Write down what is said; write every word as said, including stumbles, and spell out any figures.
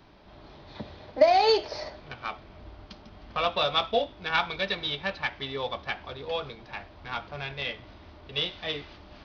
late นะครับพอเราเปิดมาปุ๊บนะครับมันก็จะมีแค่แท็กวิดีโอกับแท็กออดิโอหนึ่งแท็กนะครับเท่านั้นเองทีนี้ไอ